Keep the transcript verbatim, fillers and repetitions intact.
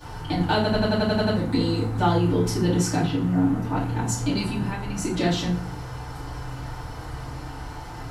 and other would be valuable to the discussion here on the podcast. And if you have any suggestions,